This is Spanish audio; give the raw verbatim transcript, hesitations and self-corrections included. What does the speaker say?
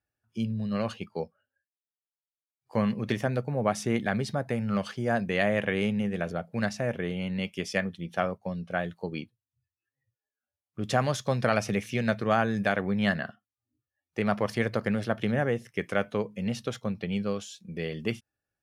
inmunológico, con, utilizando como base la misma tecnología de A R N de las vacunas A R N que se han utilizado contra el COVID. Luchamos contra la selección natural darwiniana, tema por cierto que no es la primera vez que trato en estos contenidos del décimo